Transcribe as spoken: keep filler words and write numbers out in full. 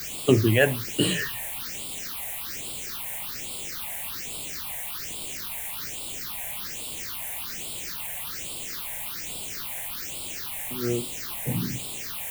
بجد. مم.